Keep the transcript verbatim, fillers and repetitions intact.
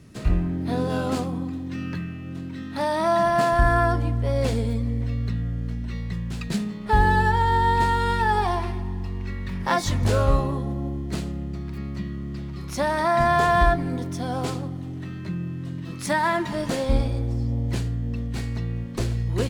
Hello, how have you been? I, I should go. Time to talk. No time for this.